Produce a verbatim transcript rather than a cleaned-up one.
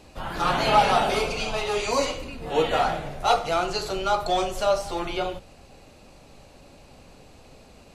खाने वाला, बेकरी में जो यूज होता है। अब ध्यान से सुनना, कौन सा सोडियम